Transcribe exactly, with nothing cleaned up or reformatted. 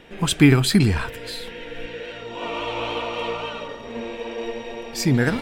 ο Σπύρος Ηλιάδης. Σήμερα